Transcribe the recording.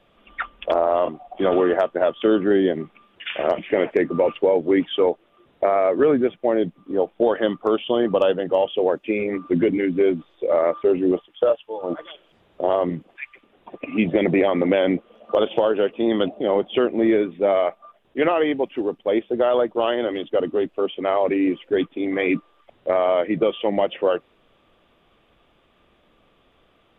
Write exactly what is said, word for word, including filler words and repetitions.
um, you know, where you have to have surgery, and uh, it's going to take about twelve weeks. So uh, really disappointed, you know, for him personally, but I think also our team. The good news is uh, surgery was successful, and um, he's going to be on the mend. But as far as our team, and you know, it certainly is. Uh, you're not able to replace a guy like Ryan. I mean, he's got a great personality. He's a great teammate. Uh, he does so much for our